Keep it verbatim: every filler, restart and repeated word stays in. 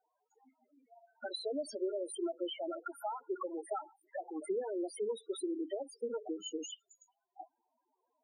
Persona segura de si mateixa en el que fa i com ho fa, que confia en les seves possibilitats i recursos.